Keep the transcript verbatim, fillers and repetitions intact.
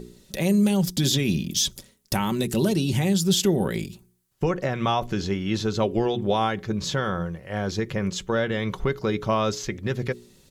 and mouth disease. Tom Nicoletti has the story. Foot and mouth disease is a worldwide concern as it can spread and quickly cause significant